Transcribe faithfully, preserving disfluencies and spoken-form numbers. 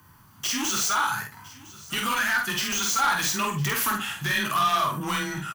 choose a side. You're going to have to choose a side. It's no different than uh, when